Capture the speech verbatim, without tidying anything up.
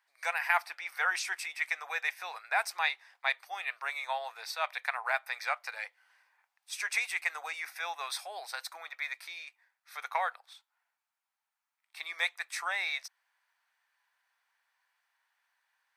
going to have to be very strategic in the way they fill them. That's my, my point in bringing all of this up to kind of wrap things up today. Strategic in the way you fill those holes. That's going to be the key for the Cardinals. Can you make the trades